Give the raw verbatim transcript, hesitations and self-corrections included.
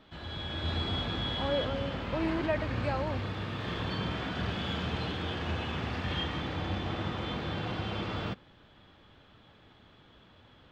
ओए ओए ओए लटक गया वो।